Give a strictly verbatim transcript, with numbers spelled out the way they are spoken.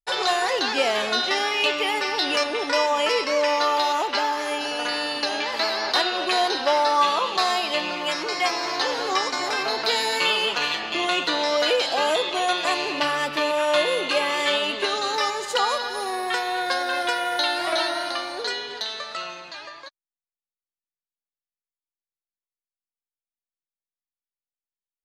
nói vàng rơi trên những nỗi đùa bay. Anh quên vỏ mai đình ngắm đắng nuốt cay, thui thui ở bên anh mà thở dài chua xót.